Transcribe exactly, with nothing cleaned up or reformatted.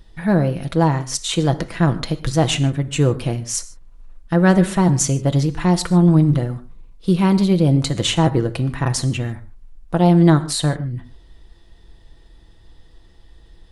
Hurry, at last, she let the Count take possession of her jewel case. I rather fancy that as he passed one window, he handed it in to the shabby-looking passenger, but I am not certain.